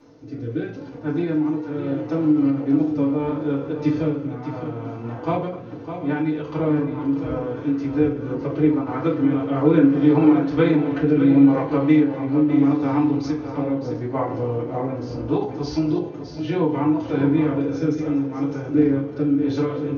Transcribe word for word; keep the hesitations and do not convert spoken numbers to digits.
انتدابات هذه تم بمقتضى اتفاق مع النقابه، يعني اقرار انتداب تقريبا عدد من الاعوان اللي هم تبين من خلال المراقبيه معناتها عندهم صفه قرابه في بعض اعوان الصندوق، فالصندوق جاوب على النقطه هذه على اساس ان معناتها هذايا تم اجراء